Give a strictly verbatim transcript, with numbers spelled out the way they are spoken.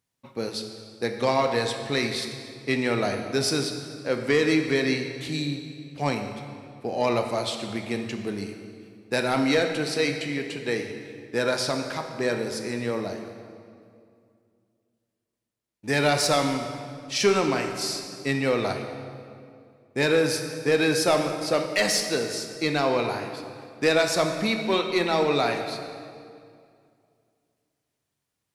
purpose that God has placed in your life. This is a very, very key point for all of us to begin to believe. That I'm here to say to you today, there are some cupbearers in your life. There are some Shunamites in your life. There is, there is some, some Esthers in our lives. There are some people in our lives